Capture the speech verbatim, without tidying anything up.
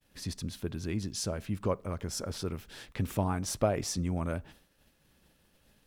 systems for diseases. So if you've got like a, a sort of confined space and you want to